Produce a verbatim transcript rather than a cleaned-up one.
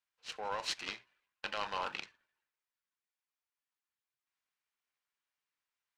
Swarovski, and Armani.